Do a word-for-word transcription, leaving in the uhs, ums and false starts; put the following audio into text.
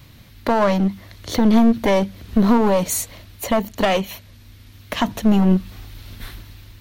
boen, llwynhendy, mhowys, trefdraeth, cadmiwm.